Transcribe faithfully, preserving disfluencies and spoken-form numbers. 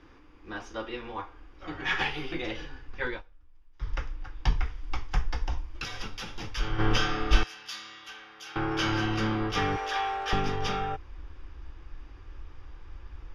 mess it up even more. Alright. Okay, here we go.